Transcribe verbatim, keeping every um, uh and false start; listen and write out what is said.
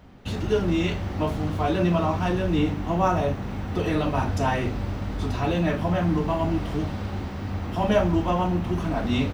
คิดเรื่องนี้มาฟูมไฟเรื่องนี้มาร้องไห้เรื่องนี้เพราะว่าอะไรตัวเองลำบากใจสุดท้ายเรื่องไงพ่อแม่มึงรู้ป่ะว่ามึงทุกข์พ่อแม่มึงรู้ป่ะว่ามึงทุกข์ขนาดนี้